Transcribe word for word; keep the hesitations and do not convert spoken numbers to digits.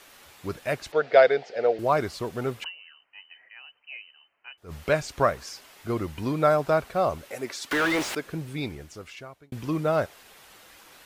With expert guidance and a wide assortment of the best price, go to Blue Nile dot com and experience the convenience of shopping Blue Nile.